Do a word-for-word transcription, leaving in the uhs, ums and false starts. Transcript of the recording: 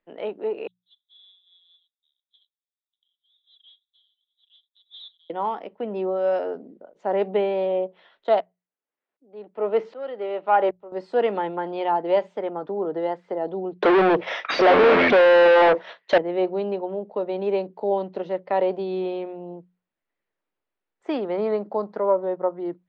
E e No, e quindi, uhm, sarebbe cioè, il professore deve fare il professore, ma in maniera deve essere maturo, deve essere adulto, quindi se l'adulto cioè deve quindi comunque venire incontro, cercare di mhmm sì, venire incontro proprio ai propi